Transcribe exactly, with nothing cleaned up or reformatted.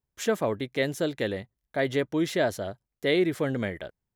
खुबश्या फावटीं कॅन्सल केलें, काय जे पयशे आसा, तेय रिफंड मेळटात.